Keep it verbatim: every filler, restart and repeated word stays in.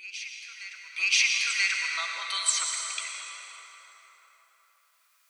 Değişik türleri bulunan odun sömürge.